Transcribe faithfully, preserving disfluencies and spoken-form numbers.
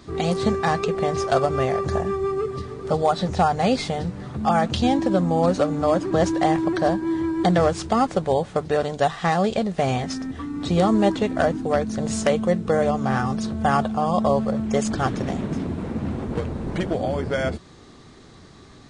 Ancient occupants of America. The Washita Nation are akin to the Moors of Northwest Africa and are responsible for building the highly advanced geometric earthworks and sacred burial mounds found all over this continent. People always ask,